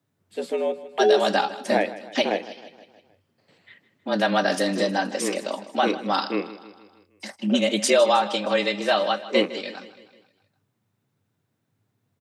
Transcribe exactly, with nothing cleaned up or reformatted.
じゃそのまだまだ、はいはいはい、まだまだ全然なんですけど、うん、まあまあ、うん、みんな一応ワーキングホリデービザ終わってっていうの、うん